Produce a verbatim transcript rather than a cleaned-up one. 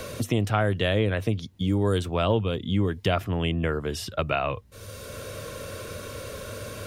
the entire day, and I think you were as well, but you were definitely nervous about